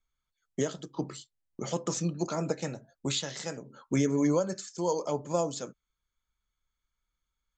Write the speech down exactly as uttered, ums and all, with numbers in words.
وياخدوا كوبي ويحطه في نوت بوك عندك هنا ويشغله ويوانت في او براوزر